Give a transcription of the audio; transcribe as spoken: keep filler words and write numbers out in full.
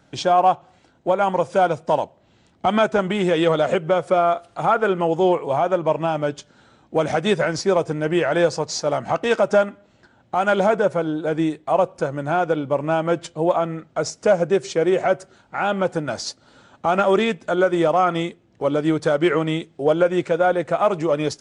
إشارة، والأمر الثالث طلب. أما تنبيه أيها الأحبة، فهذا الموضوع وهذا البرنامج والحديث عن سيرة النبي عليه الصلاة والسلام، حقيقة أنا الهدف الذي أردته من هذا البرنامج هو أن أستهدف شريحة عامة الناس. أنا أريد الذي يراني والذي يتابعني والذي كذلك أرجو أن يستهدف